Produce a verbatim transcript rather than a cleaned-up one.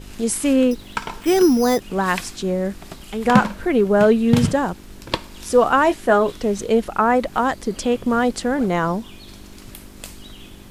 You see, Grim went last year and got pretty well used up, so I felt as if I'd ought to take my turn now.